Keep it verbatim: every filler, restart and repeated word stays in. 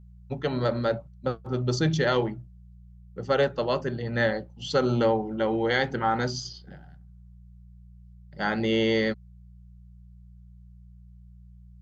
ممكن ما, ما, ما تتبسطش قوي بفرق الطبقات اللي هناك، خصوصا لو لو وقعت مع ناس يعني.